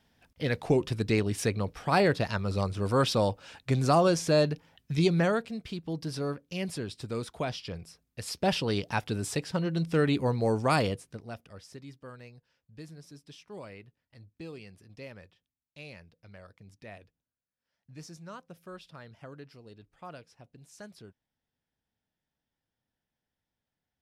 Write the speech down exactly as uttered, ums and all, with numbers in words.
In a quote to the Daily Signal prior to Amazon's reversal, Gonzalez said, "The American people deserve answers to those questions, especially after the six hundred thirty or more riots that left our cities burning, businesses destroyed, and billions in damage, and Americans dead." This is not the first time heritage-related products have been censored.